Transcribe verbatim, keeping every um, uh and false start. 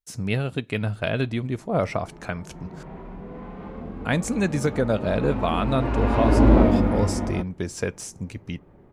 mehrere Generäle, die um die Vorherrschaft kämpften. Einzelne dieser Generäle waren dann durchaus auch aus den besetzten Gebieten